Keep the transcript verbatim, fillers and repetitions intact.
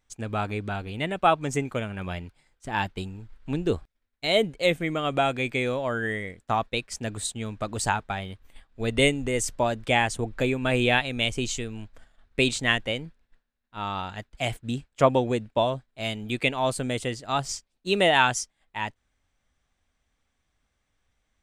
na bagay-bagay na napapansin ko lang naman sa ating mundo. And if may mga bagay kayo or topics na gusto nyo pag-usapan within this podcast, huwag kayong mahiya i-message yung page natin uh, at F B, Trouble with Paul. And you can also message us, email us at